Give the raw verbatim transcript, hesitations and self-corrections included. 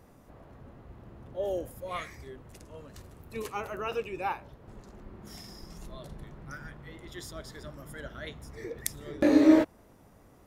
Oh fuck, dude. Oh my. Dude, I'd rather do that. Fuck, dude. I, I, it just sucks because I'm afraid of heights, dude. It's literally